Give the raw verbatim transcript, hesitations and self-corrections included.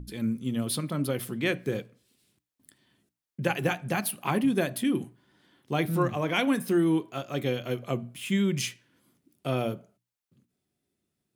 And, you know, sometimes I forget that that, that that's, I do that too. Like for, mm. like I went through a, like a, a, a huge, uh,